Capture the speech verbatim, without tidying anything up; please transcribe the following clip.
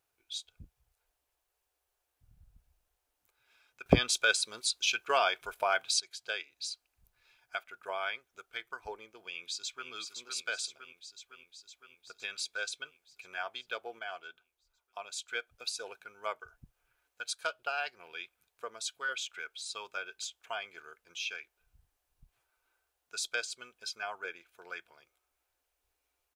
The pen specimens should dry for five to six days. After drying, the paper holding the wings is removed from the specimen. The pen specimen can now be double mounted on a strip of silicone rubber that's cut diagonally from a square strip so that it's triangular in shape. The specimen is now ready for labeling.